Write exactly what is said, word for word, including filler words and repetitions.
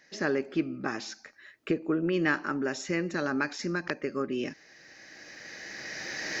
a l'equip basc, que culmina amb l'ascens a la màxima categoria.